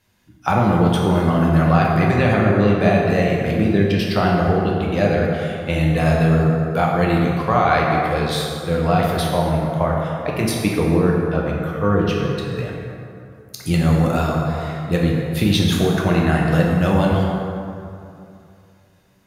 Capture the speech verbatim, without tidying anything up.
I don't know what's going on in their life. Maybe they're having a really bad day. Maybe they're just trying to hold it together and uh, they're about ready to cry because their life is falling apart. I can speak a word of encouragement to them. You know, uh, Ephesians four twenty-nine, let no one